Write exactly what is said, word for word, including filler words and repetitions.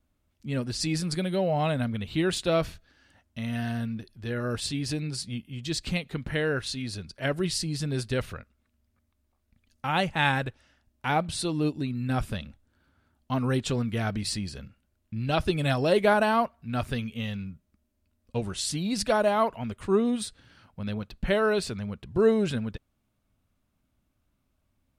you know, the season's going to go on, and I'm going to hear stuff, and there are seasons, you, you just can't compare seasons. Every season is different. I had absolutely nothing on Rachel and Gabby's season. Nothing in L A got out. Nothing in overseas got out on the cruise when they went to Paris and they went to Bruges and went to